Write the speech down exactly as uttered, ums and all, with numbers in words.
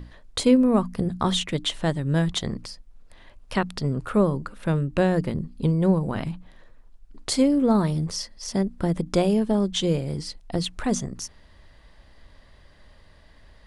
Two Moroccan ostrich feather merchants, Captain Krog from Bergen in Norway, two lions sent by the Dey of Algiers as presents.